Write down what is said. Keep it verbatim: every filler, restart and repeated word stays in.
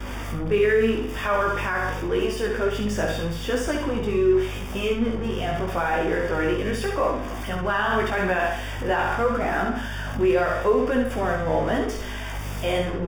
very power-packed laser coaching sessions, just like we do in the Amplify Your Authority Inner Circle. And while we're talking about that program, we are open for enrollment. And